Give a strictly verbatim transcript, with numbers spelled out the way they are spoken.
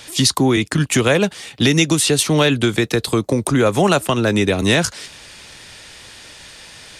fiscaux et culturels. Les négociations, elles, devaient être conclues avant la fin de l'année dernière.